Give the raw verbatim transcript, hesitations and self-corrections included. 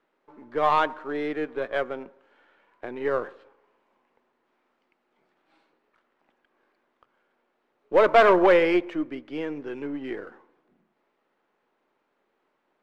God created the heaven and the earth. What a better way to begin the new year